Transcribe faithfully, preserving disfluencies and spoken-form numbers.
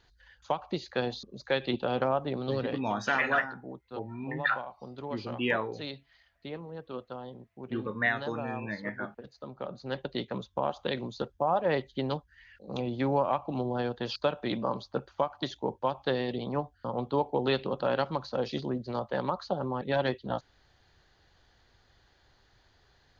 faktiskais skaitītāja rādījuma norēķins varētu būt labāk un drošāk opcija tiem lietotājiem, kuri nevēlas pēc tam kādas nepatīkamas pārsteigumus ar pārēķinu, jo akumulējoties starpībām starp faktisko patēriņu un to, ko lietotāji ir apmaksājuši izlīdzinātajā maksājumā, jārēķinās